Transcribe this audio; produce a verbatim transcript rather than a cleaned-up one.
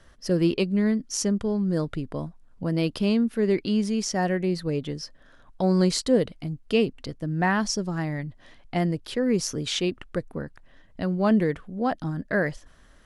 So the ignorant, simple mill people, when they came for their easy Saturday's wages, only stood and gaped at the mass of iron and the curiously shaped brickwork, and wondered what on earth